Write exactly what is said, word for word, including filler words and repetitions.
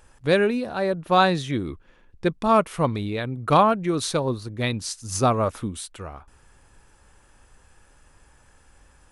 Verily I advise you, depart from me, and guard yourselves against Zarathustra.